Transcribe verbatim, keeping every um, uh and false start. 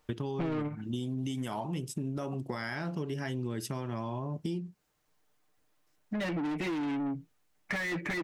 Vậy thôi, Ừ. đi đi nhóm mình đông quá, thôi đi hai người cho nó ít. Nhưng thì thuê thuê